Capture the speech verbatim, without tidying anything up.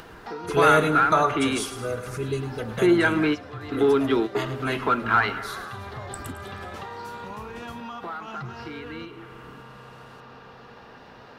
clearing pouches were filling the dungeon ที่ยังมีบูนอยู่ในคนไทย